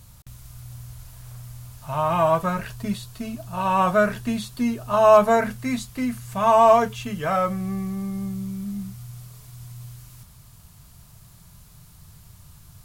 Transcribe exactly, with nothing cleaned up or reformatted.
Avertisti, avertisti, avertisti faciem.